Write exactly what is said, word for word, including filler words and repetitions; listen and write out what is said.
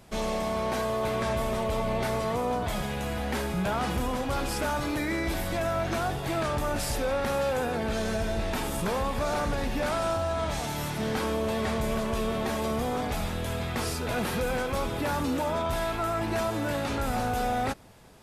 Να δούμε αν στα αλήθεια αγαπιόμαστε. Φοβάμαι γι' αυτό. Σε θέλω πια μόνο για μένα.